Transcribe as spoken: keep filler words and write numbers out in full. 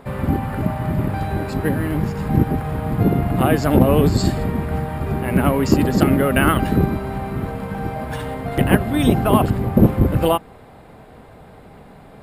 experienced highs and lows, and now we see the sun go down. And I really thought that the